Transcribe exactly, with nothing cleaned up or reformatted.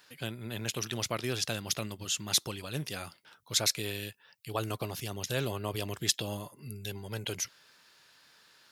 en, en estos últimos partidos está demostrando pues más polivalencia, cosas que igual no conocíamos de él o no habíamos visto de momento en su